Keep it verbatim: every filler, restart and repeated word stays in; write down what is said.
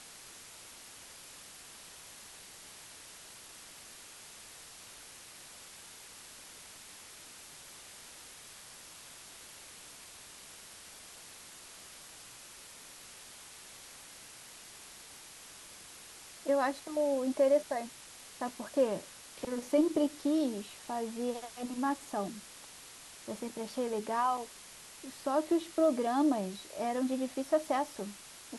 Eu acho interessante, sabe por quê? Eu sempre quis fazer animação. Eu sempre achei legal, só que os programas eram de difícil acesso.